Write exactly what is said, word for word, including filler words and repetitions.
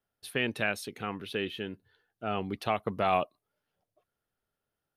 It's fantastic conversation. Um, we talk about